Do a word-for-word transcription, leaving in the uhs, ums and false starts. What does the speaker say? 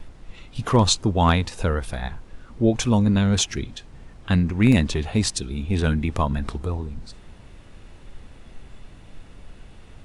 He crossed the wide thoroughfare, walked along a narrow street, and re-entered hastily his own departmental buildings.